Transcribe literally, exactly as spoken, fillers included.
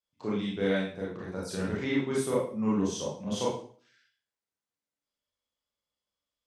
con libera interpretazione, perché io questo non lo so, non so